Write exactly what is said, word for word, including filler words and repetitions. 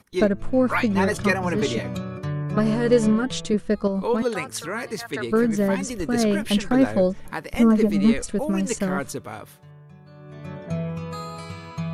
You. But a poor right, figure now let's get on with a video. My head is much too fickle. All my the links throughout this video can be found in the description and trifle, below, at the end of the video, or in the cards above.